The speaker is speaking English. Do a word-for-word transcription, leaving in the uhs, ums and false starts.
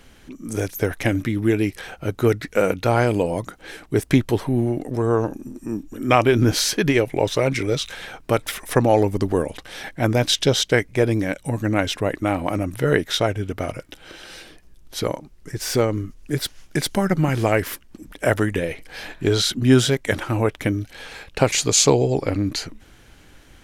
that there can be really a good uh, dialogue with people who were not in the city of Los Angeles, but f- from all over the world. And that's just uh, getting uh, organized right now, and I'm very excited about it. So it's um it's it's part of my life every day, is music and how it can touch the soul and